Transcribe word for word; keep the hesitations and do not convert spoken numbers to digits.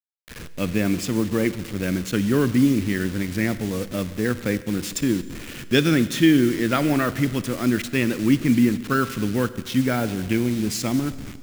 of them. And so we're grateful for them. And so your being here is an example of, of their faithfulness too. The other thing too is I want our people to understand that we can be in prayer for the work that you guys are doing this summer.